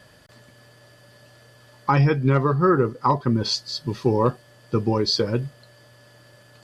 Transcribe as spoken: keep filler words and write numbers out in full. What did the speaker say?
“I had never heard of alchemists before,” the boy said.